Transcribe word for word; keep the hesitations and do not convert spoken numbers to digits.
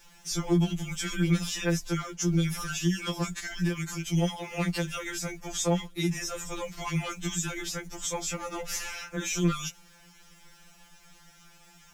Ce rebond ponctuel mais qui reste tout de même fragile, recul des recrutements en moins quatre virgule cinq pour cent et des offres d'emploi en moins douze virgule cinq pour cent sur un an. Le chômage